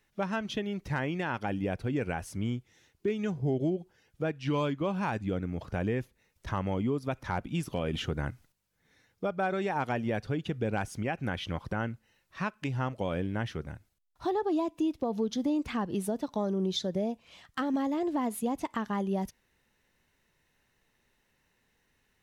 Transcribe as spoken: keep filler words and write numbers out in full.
و همچنین تعیین اقلیت‌های رسمی بین حقوق و جایگاه ادیان مختلف تمایز و تبعیض قائل شدند و برای اقلیت‌هایی که به رسمیت نشناختند حقی هم قائل نشدند. حالا باید دید با وجود این تبعیضات قانونی شده عملاً وضعیت اقلیت